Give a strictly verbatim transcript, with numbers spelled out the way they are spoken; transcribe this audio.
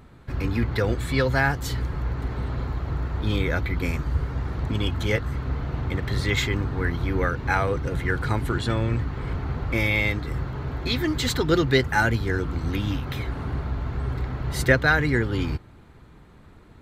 and you don't feel that, you need to up your game. You need to get in a position where you are out of your comfort zone and even just a little bit out of your league. Step out of your league.